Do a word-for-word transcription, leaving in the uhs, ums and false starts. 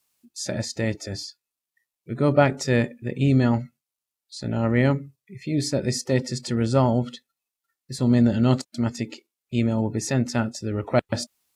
set a status. We go back to the email scenario. If you set this status to resolved, this will mean that an automatic email will be sent out to the request